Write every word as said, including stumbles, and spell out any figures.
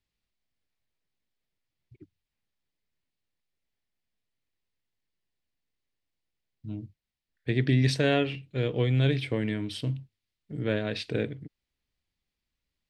Hı. Peki bilgisayar e, oyunları hiç oynuyor musun? Veya işte